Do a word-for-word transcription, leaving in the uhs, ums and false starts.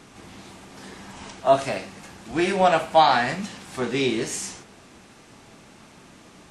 Okay, we want to find for these